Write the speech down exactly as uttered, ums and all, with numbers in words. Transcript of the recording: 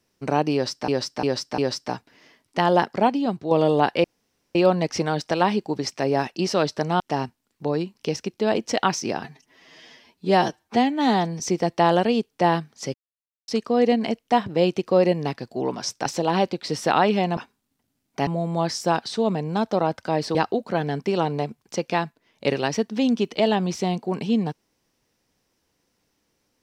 radiosta, josta, josta, josta. Täällä radion puolella ei, ei onneksi noista lähikuvista ja isoista naista voi keskittyä itse asiaan. Ja tänään sitä täällä riittää sekä sikoiden että veitikoiden näkökulmasta. Tässä lähetyksessä aiheena muun muassa Suomen NATO-ratkaisu ja Ukrainan tilanne sekä erilaiset vinkit elämiseen, kun hinnat